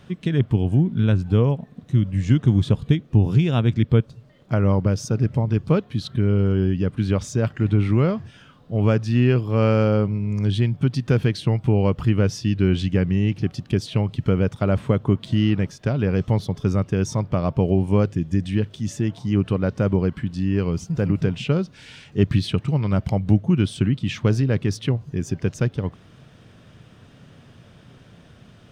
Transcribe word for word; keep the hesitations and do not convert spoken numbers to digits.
Et quel est pour vous l'as d'or que, du jeu que vous sortez pour rire avec les potes ? Alors, bah, ça dépend des potes, puisqu'il y a plusieurs cercles de joueurs. On va dire, euh, j'ai une petite affection pour euh, Privacy de Gigamic, les petites questions qui peuvent être à la fois coquines, et cetera. Les réponses sont très intéressantes par rapport au vote et déduire qui c'est qui autour de la table aurait pu dire euh, telle ou telle chose. Et puis surtout, on en apprend beaucoup de celui qui choisit la question. Et c'est peut-être ça qui est